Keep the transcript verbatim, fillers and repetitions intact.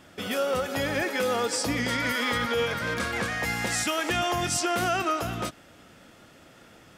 Yani gasine Sonia